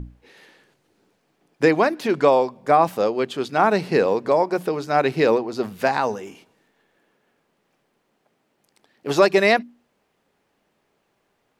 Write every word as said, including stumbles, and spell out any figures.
They went to Golgotha, which was not a hill. Golgotha was not a hill. It was a valley. It was like an amp.